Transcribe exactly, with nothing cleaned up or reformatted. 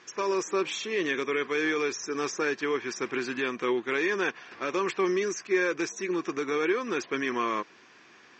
Стало сообщение, которое появилось на сайте Офиса президента Украины, о том, что в Минске достигнута договоренность, помимо